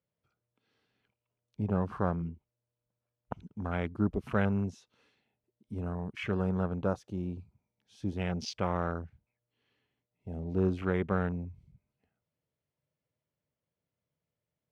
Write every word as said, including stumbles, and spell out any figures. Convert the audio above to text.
you know, from my group of friends, you know, Shirlane Lewandowski, Suzanne Starr, you know, Liz Rayburn,